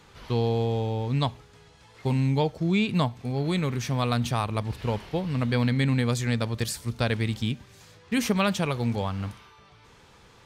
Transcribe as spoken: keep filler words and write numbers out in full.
No. Con Gokui, no, con Gokui non riusciamo a lanciarla purtroppo. Non abbiamo nemmeno un'evasione da poter sfruttare per i ki. Riusciamo a lanciarla con Gohan.